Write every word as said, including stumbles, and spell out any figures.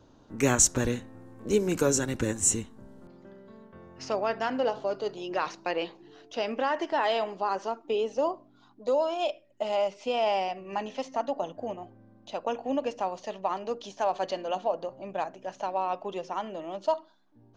Gaspare, dimmi cosa ne pensi. Sto guardando la foto di Gaspare, cioè in pratica è un vaso appeso dove eh, si è manifestato qualcuno, cioè qualcuno che stava osservando chi stava facendo la foto, in pratica stava curiosando, non lo so.